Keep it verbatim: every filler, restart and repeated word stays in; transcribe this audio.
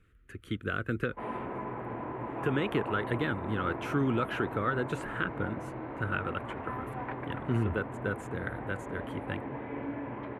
to keep that and to to make it like, again, you know, a true luxury car that just happens to have electric drive. You know, mm-hmm. so that's that's their that's their key thing.